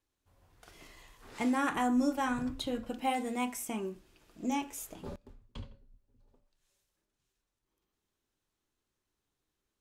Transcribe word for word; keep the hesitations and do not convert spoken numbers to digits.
And now I'll move on to prepare the next thing. Next thing.